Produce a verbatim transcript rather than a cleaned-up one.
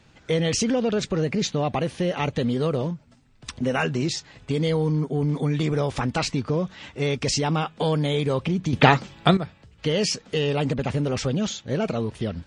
En el siglo dos después de Cristo aparece Artemidoro de Daldis, tiene un, un, un libro fantástico eh, que se llama Oneirocrítica. Anda. Que es eh, la interpretación de los sueños, eh, la traducción.